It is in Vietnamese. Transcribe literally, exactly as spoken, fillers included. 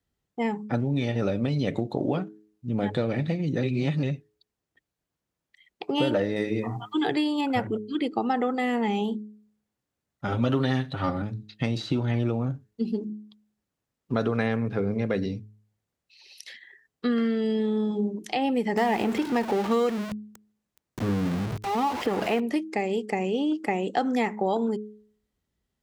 Nào. Anh muốn nghe thì lại mấy nhạc cũ cũ á, nhưng mà cơ bản thấy cái dễ nghe đi. Nghe Với lại nữ nữa đi, nghe nhạc nữ thì có Madonna này. à, Madonna trời hay, siêu hay luôn á. Madonna em thường nghe bài gì? Ừm, em thì thật ra là em thích Michael hơn. Ừ. Đó, kiểu em thích cái cái cái âm nhạc của ông ấy